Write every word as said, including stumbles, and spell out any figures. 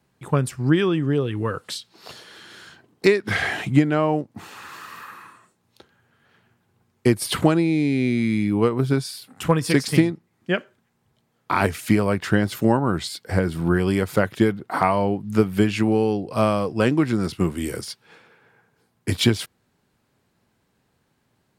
sequence really, really works. It, you know, it's twenty, what was this? twenty sixteen. Yep. I feel like Transformers has really affected how the visual uh, language in this movie is. It just